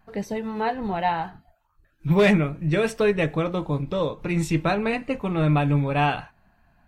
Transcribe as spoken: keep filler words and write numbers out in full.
que soy malhumorada. Bueno, yo estoy de acuerdo con todo, principalmente con lo de malhumorada.